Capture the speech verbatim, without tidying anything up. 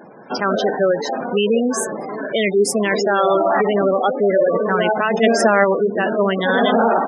township village meetings, introducing ourselves, giving a little update of what the county projects are, what we've got going on, and